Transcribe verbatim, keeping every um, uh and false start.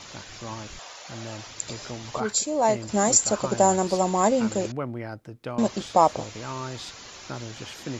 Включи лайк Настя, когда она была маленькой, и папа.